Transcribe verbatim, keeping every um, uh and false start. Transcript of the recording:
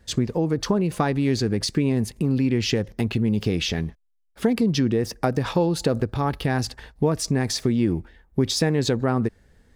with over twenty-five years of experience in leadership and communication. Frank and Judith are the hosts of the podcast What's Next for You, which centers around the